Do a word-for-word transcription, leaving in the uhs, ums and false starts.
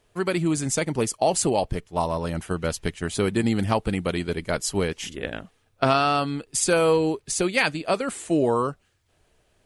everybody who was in second place also all picked La La Land for Best Picture, so it didn't even help anybody that it got switched. Yeah. Um. So, so yeah, the other four